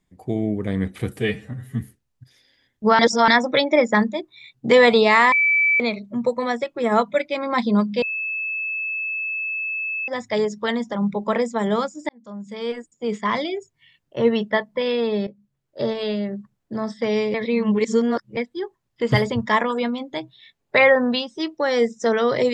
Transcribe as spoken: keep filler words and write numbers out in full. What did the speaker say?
cubra y me proteja. Bueno, suena súper interesante. Debería tener un poco más de cuidado porque me imagino que las calles pueden estar un poco resbalosas, entonces si sales, evítate, eh, no sé, un no necio, si sales en carro obviamente, pero en bici pues solo